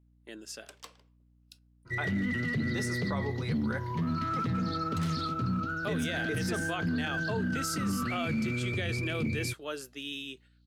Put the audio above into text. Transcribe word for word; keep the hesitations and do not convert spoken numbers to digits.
in the set. I, this is probably a brick. Oh, it's, yeah, it's, it's just... a buck now. Oh, this is, uh, did you guys know this was the